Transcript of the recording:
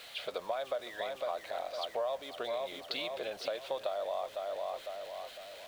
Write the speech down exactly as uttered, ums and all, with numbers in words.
For the Mind Body Green podcast, where I'll be bringing you deep and insightful dialogue, dialogue, dialogue, dialogue.